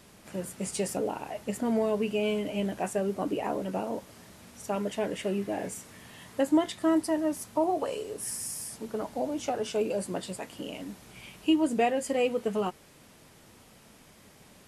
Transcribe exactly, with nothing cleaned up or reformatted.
because it's just a lot. It's Memorial Weekend, and like I said, we're going to be out and about. So I'm going to try to show you guys as much content as always. I'm going to always try to show you as much as I can. He was better today with the vlog.